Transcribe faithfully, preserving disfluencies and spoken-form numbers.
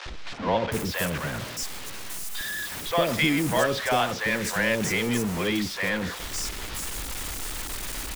Rolling San Fran. Saw T V, Bart Scott, San Fran, Damian Woody, San Fran.